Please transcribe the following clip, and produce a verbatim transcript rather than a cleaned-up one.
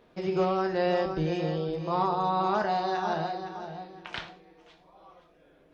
گل بیمار